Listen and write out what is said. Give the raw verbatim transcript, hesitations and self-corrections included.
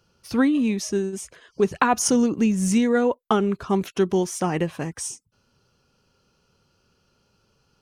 three uses with absolutely zero uncomfortable side effects.